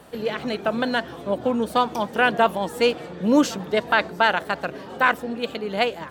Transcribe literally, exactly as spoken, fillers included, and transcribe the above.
اللي احنا يطمنا ونقول نو سوم اون تران دافونسي، مش بدقائق كبار، خاطر تعرفوا مليح اللي الهيئه